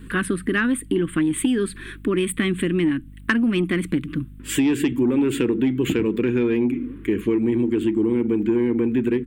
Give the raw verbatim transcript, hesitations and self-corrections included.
casos graves y los fallecidos por esta enfermedad, argumenta el experto. Sigue circulando el serotipo cero tres de dengue, que fue el mismo que circuló en el veintidós y en el veintitrés,